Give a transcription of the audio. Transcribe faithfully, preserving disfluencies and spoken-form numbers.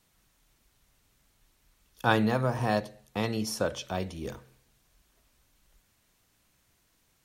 I never had any such idea.